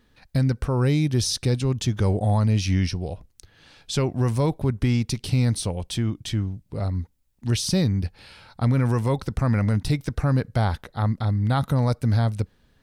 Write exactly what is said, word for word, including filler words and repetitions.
and the parade is scheduled to go on as usual. So revoke would be to cancel, to to um, rescind. I'm going to revoke the permit. I'm going to take the permit back. I'm I'm not going to let them have the